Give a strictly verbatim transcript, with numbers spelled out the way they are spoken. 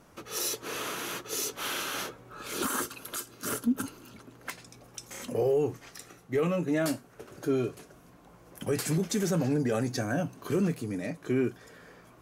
오, 면은 그냥 그 거의 중국집에서 먹는 면 있잖아요. 그런 느낌이네. 그